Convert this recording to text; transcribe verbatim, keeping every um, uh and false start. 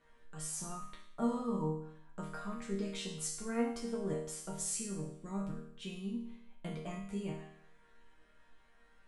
A soft "oh" of contradiction sprang to the lips of Cyril, Robert, Jane, and Anthea.